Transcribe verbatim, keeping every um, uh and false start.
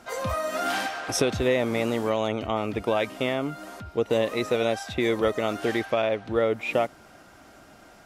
So today I'm mainly rolling on the Glide Cam with an A seven S two Rokinon thirty-five Road shock